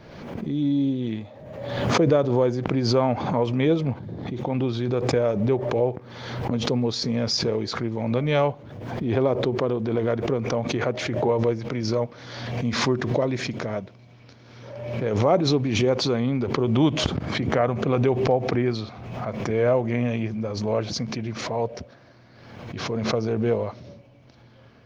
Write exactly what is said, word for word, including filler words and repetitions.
e foi dado voz de prisão aos mesmos e conduzido até a Delpol, onde tomou ciência o escrivão Daniel e relatou para o delegado de plantão, que ratificou a voz de prisão em furto qualificado. É, vários objetos ainda, produtos, ficaram pela Delpol presos, até alguém aí das lojas sentirem falta e forem fazer B O